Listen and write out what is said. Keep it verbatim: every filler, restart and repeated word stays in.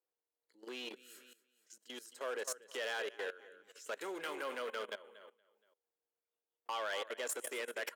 leave, use the TARDIS, get out of here. He's like, oh, no, no, no, no, no. Alright, I guess that's the end of that